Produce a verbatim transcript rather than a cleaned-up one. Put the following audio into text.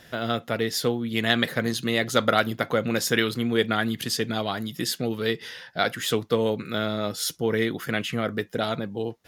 Tady jsou jiné mechanismy, jak zabránit takovému neserióznímu jednání při sjednávání ty smlouvy, ať už jsou to spory u finančního arbitra nebo